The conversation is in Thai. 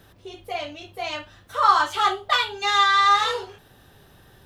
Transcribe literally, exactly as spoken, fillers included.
พี่เจมมี่เจมขอฉันแต่งงาน